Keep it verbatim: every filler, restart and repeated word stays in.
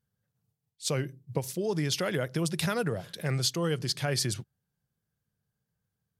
So before the Australia Act, there was the Canada Act. And the story of this case is